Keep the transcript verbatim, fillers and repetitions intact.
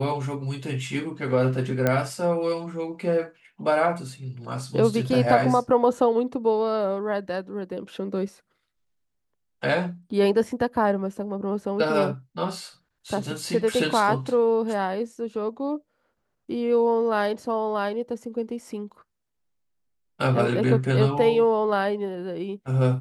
Ou é um jogo muito antigo que agora tá de graça, ou é um jogo que é tipo, barato, assim, no máximo Eu uns vi trinta que tá com uma reais. promoção muito boa, o Red Dead Redemption dois. É? E ainda assim tá caro, mas tá com uma promoção muito boa. Tá, nossa, Tá se- setenta e setenta e cinco por cento de desconto. quatro reais o jogo e o online, só online, tá cinquenta e cinco. Ah, É, vale é que bem a eu, pena eu tenho o. online daí.